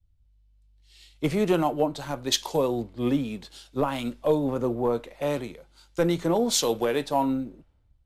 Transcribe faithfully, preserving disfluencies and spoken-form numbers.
If you do not want to have this coiled lead lying over the work area, then you can also wear it on